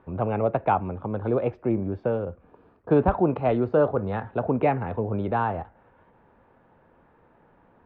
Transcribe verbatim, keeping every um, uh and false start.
ผมทำงานนวัตกรรมมันมันเขาเรียกว่า extreme user คือถ้าคุณแคร์ user คนนี้แล้วคุณแก้ปัญหาคนคนนี้ได้อะ